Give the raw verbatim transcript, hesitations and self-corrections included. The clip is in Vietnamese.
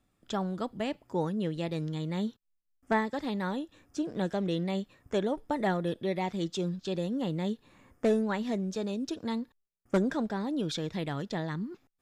trong góc bếp của nhiều gia đình ngày nay. Và có thể nói, chiếc nồi cơm điện này từ lúc bắt đầu được đưa ra thị trường cho đến ngày nay, từ ngoại hình cho đến chức năng, vẫn không có nhiều sự thay đổi cho lắm.